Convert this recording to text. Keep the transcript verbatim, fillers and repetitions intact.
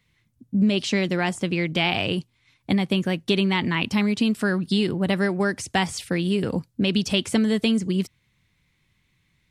make sure the rest of your day. And I think like getting that nighttime routine for you, whatever works best for you, maybe take some of the things we've